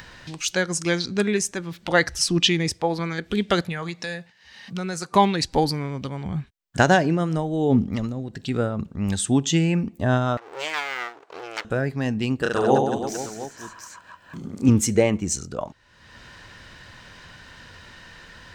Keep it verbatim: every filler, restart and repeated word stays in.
Въобще разглеждали ли сте в проекта случаи на използване при партньорите на незаконно използване на дронове? Да, да, има много, много такива случаи. А, правихме един каталог от инциденти с дрон.